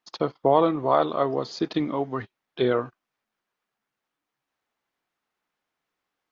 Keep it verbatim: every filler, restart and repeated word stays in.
Must have fallen while I was sitting over there.